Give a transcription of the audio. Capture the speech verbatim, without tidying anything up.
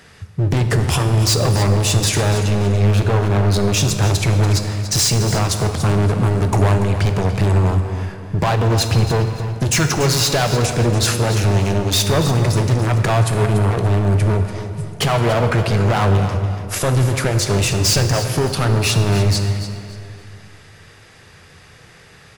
big components of our mission strategy many years ago when I was a missions pastor was to see the gospel planted among the Guarani people of Panama. Bibleless people. The church was established, but it was fledgling, and it was struggling because they didn't have God's word in their language. Well, Calvary Albuquerque rallied, funded the translation, sent out full-time missionaries,